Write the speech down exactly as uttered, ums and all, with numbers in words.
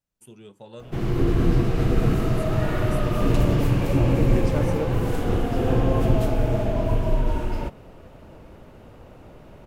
soruyor falan. Geçen sene